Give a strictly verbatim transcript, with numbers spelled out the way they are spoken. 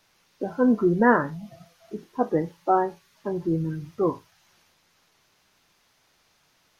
"The Hungry Man" is published by Hungry Man Books.